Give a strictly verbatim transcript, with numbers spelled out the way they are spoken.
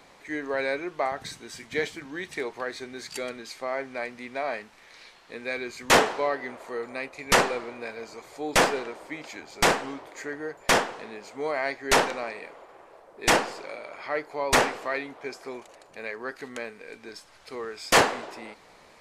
Accurate right out of the box. The suggested retail price on this gun is five ninety-nine, and that is a real bargain for a nineteen eleven that has a full set of features, a smooth trigger, and is more accurate than I am. It is a high quality fighting pistol, and I recommend this Taurus E T.